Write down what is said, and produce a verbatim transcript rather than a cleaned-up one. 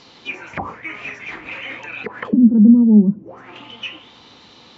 Фильм про домового.